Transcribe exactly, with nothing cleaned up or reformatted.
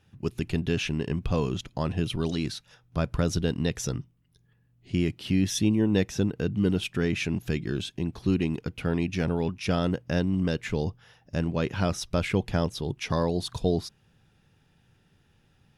with the condition imposed on his release by President Nixon. He accused senior Nixon administration figures, including Attorney General John N. Mitchell and White House Special Counsel Charles Colson,